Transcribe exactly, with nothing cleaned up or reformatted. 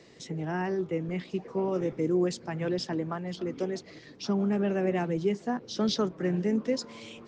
Senegal, de México, de Perú, españoles, alemanes, letones, son una verdadera belleza, son sorprendentes